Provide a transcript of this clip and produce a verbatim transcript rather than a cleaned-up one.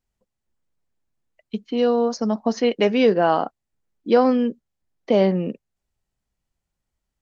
一応、その星、レビューがよんてん